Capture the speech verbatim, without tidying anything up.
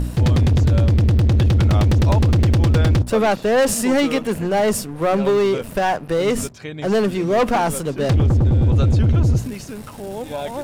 Und ähm, ich bin abends auch im Evoland. So about this, see how you get this nice, rumbly, fat bass? And then if you low pass it a bit. Unser Zyklus ist nicht synchron.